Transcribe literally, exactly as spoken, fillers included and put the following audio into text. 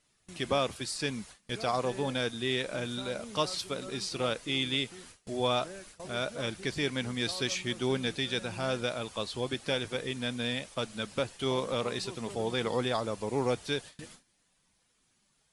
كبار في السن يتعرضون للقصف الإسرائيلي والكثير منهم يستشهدون نتيجة هذا القصف. وبالتالي فإنني قد نبهت رئيسة المفوضية العليا على ضرورة